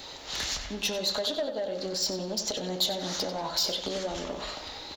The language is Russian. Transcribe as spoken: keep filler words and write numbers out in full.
джой скажи когда родился министр в начальных делах сергей лавров